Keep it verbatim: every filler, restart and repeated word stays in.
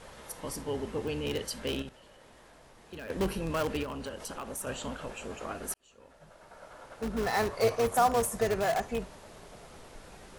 it's possible, but we need it to be, you know, looking well beyond it to other social and cultural drivers, for sure. Mm-hmm. And it, it's almost a bit of a, if you